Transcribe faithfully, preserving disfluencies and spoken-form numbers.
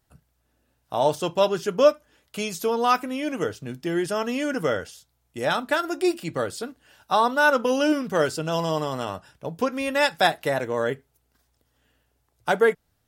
I also published a book, Keys to Unlocking the Universe, New Theories on the Universe. Yeah, I'm kind of a geeky person. I'm not a balloon person. No, no, no, no. Don't put me in that fat category. I break